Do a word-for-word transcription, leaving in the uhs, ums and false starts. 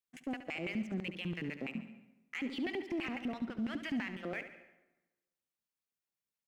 their parents when they came visiting. And even if they had long commutes in Bangalore,